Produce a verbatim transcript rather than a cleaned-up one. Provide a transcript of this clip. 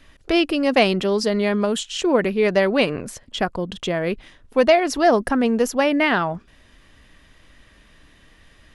"Speaking of angels, and you're most sure to hear their wings," chuckled Jerry, "for there's Will coming this way now."